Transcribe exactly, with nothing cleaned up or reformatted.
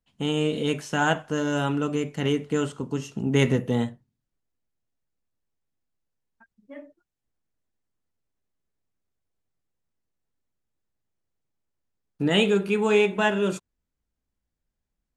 ए- एक साथ अ, हम लोग एक खरीद के उसको कुछ दे देते हैं। नहीं, क्योंकि वो एक बार उस,